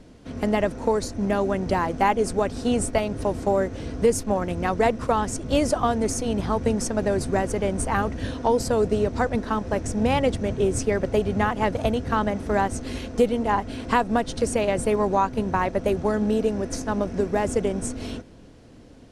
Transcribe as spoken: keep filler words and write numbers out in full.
And that, of course, no one died. That is what he's thankful for this morning. Now, Red Cross is on the scene helping some of those residents out. Also, the apartment complex management is here, but they did not have any comment for us, didn't uh, have much to say as they were walking by, but they were meeting with some of the residents